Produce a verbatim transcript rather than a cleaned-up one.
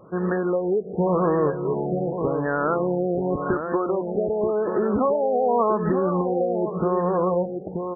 मिले थे शुक्र करे इहो भी मिले थो।